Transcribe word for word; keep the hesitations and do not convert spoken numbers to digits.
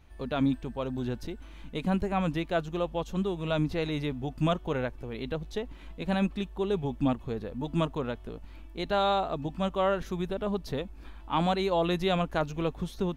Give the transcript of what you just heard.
ওটা আমি একটু পরে বুঝাচ্ছি। এখান থেকে আমার যে কাজগুলো পছন্দ ওগুলো আমি চাইলে এই যে বুকমার্ক করে রাখতে পারি। এটা হচ্ছে এখানে আমি ক্লিক করলে বুকমার্ক হয়ে যায়, বুকমার্ক করে রাখতে পারি। এটা বুকমার্ক করার সুবিধাটা হচ্ছে আমার এই অলে যে আমার কাজগুলো খুঁজতে